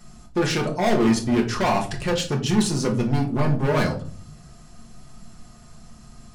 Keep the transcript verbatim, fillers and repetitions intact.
There should always be a trough to catch the juices of the meat when broiled.